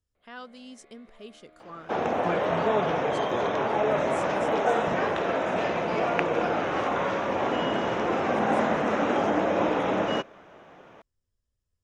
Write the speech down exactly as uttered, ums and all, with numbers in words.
How these impatient climb.